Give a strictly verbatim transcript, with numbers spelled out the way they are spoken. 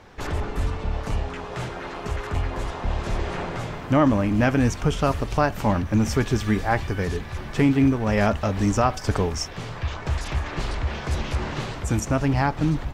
Normally, Nevin is pushed off the platform and the switch is reactivated, changing the layout of these obstacles. Since nothing happened,